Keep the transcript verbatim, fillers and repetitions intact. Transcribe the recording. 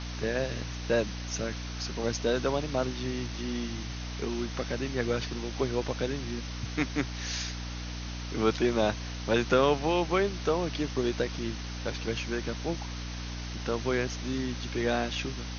Até, até essa, essa conversa dela deu uma animada de, de eu ir pra academia. Agora acho que não vou correr, vou pra academia. Eu vou treinar. Mas então eu vou, vou então aqui, aproveitar que acho que vai chover daqui a pouco. Então eu vou antes de, de pegar a chuva.